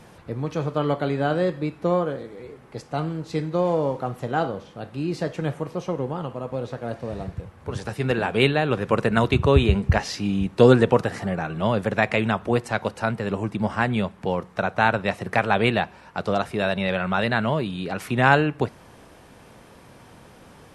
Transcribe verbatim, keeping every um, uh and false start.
En muchas otras localidades, Víctor, eh, que están siendo cancelados. Aquí se ha hecho un esfuerzo sobrehumano para poder sacar esto adelante. Pues se está haciendo en la vela, en los deportes náuticos y en casi todo el deporte en general, ¿no? Es verdad que hay una apuesta constante de los últimos años por tratar de acercar la vela a toda la ciudadanía de Benalmádena, ¿no? Y al final, pues